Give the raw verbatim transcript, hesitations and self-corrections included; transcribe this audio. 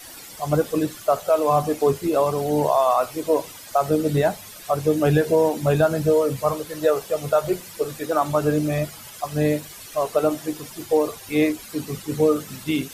हमारे पुलिस तत्काल वहाँ पे पहुंची और वो आदमी को काबू में लिया। और जो महिला को महिला ने जो इन्फॉर्मेशन दिया उसके मुताबिक पुलिस स्टेशन अंबाझरी में हमने कलम थ्री फिफ्टी फोर ए थ्री फिफ्टी फोर डी